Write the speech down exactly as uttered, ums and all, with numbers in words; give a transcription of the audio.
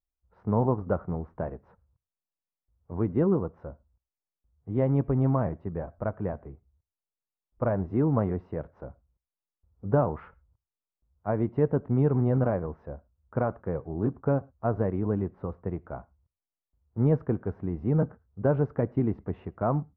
Снова вздохнул старец. Выделываться? Я не понимаю тебя, проклятый. Пронзил мое сердце. Да уж. А ведь этот мир мне нравился. Краткая улыбка озарила лицо старика. Несколько слезинок даже скатились по щекам,